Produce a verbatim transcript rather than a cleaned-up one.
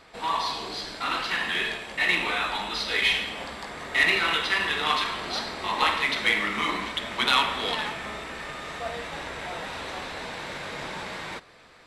Parcels unattended anywhere on the station. Any unattended articles are likely to be removed without warning.